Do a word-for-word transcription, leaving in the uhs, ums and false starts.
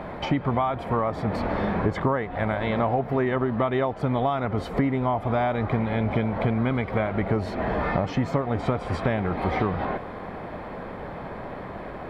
she provides for us, it's it's great, and uh, you know, hopefully everybody else in the lineup is feeding off of that and can and can can mimic that, because uh, she certainly sets the standard for sure.